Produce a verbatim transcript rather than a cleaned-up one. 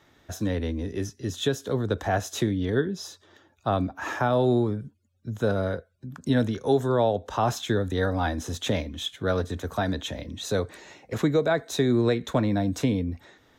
fascinating is is just over the past two years, um, how the you know the overall posture of the airlines has changed relative to climate change. So if we go back to late twenty nineteen,